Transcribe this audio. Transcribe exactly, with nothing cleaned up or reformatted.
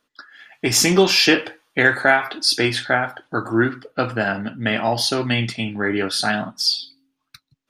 A single ship, aircraft, spacecraft, or group of them may also maintain radio silence.